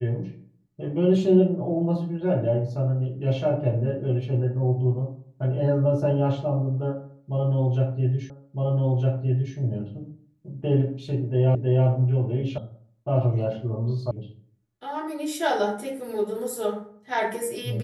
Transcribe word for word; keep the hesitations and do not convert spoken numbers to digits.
diyormuş. E, böyle şeylerin olması güzel ya. İnsan hani yaşarken de öyle şeylerin olduğunu, hani en azından sen yaşlandığında bana ne olacak diye düşün, bana ne olacak diye düşünmüyorsun. Devlet bir şekilde yar- yardımcı oluyor. İnşallah daha çok yaşlılarımızı sayılır. Amin inşallah. Tek umudumuz o. Herkes iyi